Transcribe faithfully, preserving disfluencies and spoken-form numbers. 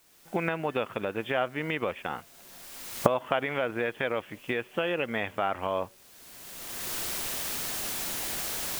گونه مداخلات جوی می باشند. آخرین وضعیت ترافیکی سایر محورها